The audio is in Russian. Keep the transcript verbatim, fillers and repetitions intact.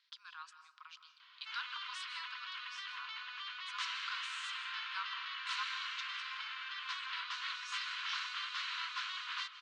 такими разными упражнениями. И только после этого, друзья, со звука «с», когда вы закончите, вы сидите.